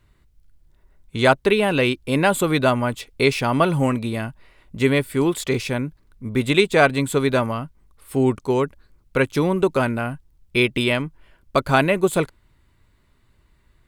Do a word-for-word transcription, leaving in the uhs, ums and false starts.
ਯਾਤਰੀਆਂ ਲਈ ਇਨ੍ਹਾਂ ਸੁਵਿਧਾਵਾਂ 'ਚ ਇਹ ਸ਼ਾਮਲ ਹੋਣਗੀਆਂ ਜਿਵੇਂ ਫਿਊਲ ਸਟੇਸ਼ਨ, ਬਿਜਲੀ ਚਾਰਜਿੰਗ ਸੁਵਿਧਾਵਾਂ, ਫੂਡ ਕੋਰਟ, ਪ੍ਰਚੂਨ ਦੁਕਾਨਾਂ, ਏਟੀਐੱਮ, ਪਖਾਨੇ ਗੁਸਲਖਾਨੇ